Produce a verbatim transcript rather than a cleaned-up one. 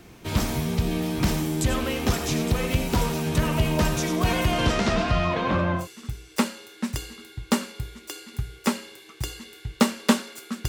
Tell me what you're waiting for. Tell me what you're waiting for.